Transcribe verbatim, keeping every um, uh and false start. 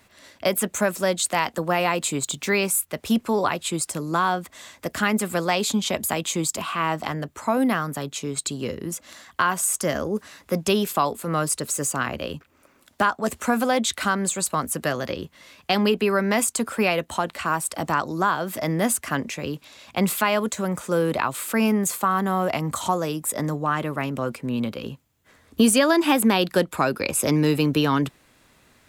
It's a privilege that the way I choose to dress, the people I choose to love, the kinds of relationships I choose to have, and the pronouns I choose to use are still the default for most of society. But with privilege comes responsibility, and we'd be remiss to create a podcast about love in this country and fail to include our friends, whānau, and colleagues in the wider rainbow community. New Zealand has made good progress in moving beyond